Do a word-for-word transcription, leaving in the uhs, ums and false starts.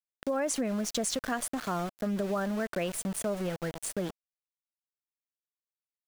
Flora's room was just across the hall from the one where Grace and Sylvia were to sleep.